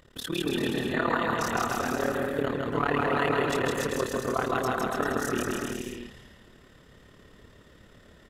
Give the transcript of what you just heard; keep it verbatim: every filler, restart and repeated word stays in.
Sweden and airline stuff, and they're, you know, providing language that supports the provide lots of concurrency.